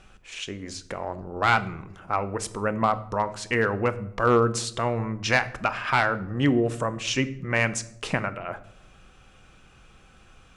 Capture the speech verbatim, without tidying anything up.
She's gone riding, I whisper in my bronc's ear, with Birdstone Jack, the hired mule from Sheepman's Canada.